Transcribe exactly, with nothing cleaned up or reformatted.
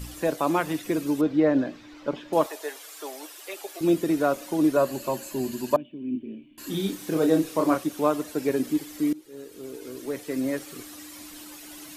certo, à margem esquerda do Guadiana, a resposta em termos de saúde, em complementaridade com a Unidade Local de Saúde do Baixo Alentejo e trabalhando de forma articulada para garantir que uh, uh, o S N S